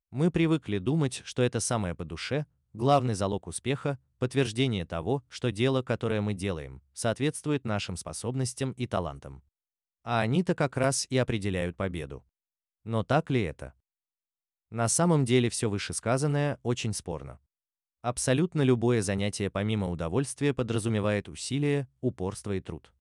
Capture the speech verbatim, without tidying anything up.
Мы привыкли думать, что это самое по душе, главный залог успеха, подтверждение того, что дело, которое мы делаем, соответствует нашим способностям и талантам. А они-то как раз и определяют победу. Но так ли это? На самом деле все вышесказанное очень спорно. Абсолютно любое занятие помимо удовольствия подразумевает усилие, упорство и труд.